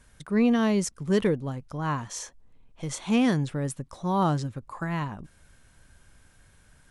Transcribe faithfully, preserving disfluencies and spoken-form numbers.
His green eyes glittered like glass. His hands were as the claws of a crab.